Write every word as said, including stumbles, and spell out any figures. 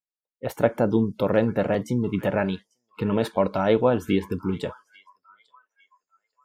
Es tracta d'un torrent de règim mediterrani, que només porta aigua els dies de pluja.